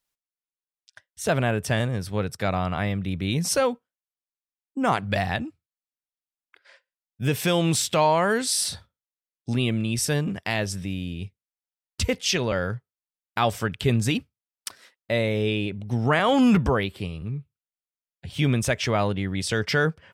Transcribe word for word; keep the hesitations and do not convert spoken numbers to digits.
seven out of ten is what it's got on IMDb, so not bad. The film stars Liam Neeson as the titular Alfred Kinsey, a groundbreaking human sexuality researcher